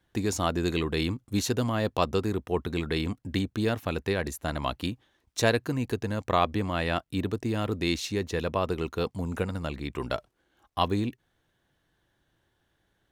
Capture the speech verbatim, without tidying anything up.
സാമ്പത്തിക സാധ്യതകളുടെയും വിശദമായ പദ്ധതി റിപ്പോർട്ടുകളുടെയും ഡിപിആർ ഫലത്തെ അടിസ്ഥാനമാക്കി, ചരക്ക് നീക്കത്തിന് പ്രാപ്യമായ ഇരുപത്തിയാറ് ദേശീയ ജലപാതകൾക്ക് മുൻഗണന നൽകിയിട്ടുണ്ട്. അവയിൽ